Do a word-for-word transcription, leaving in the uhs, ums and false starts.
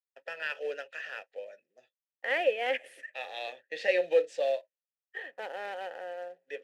Napangako ng kahapon. Ay, yes. Oo, yung siya yung bunso. Oo, oo. 'Di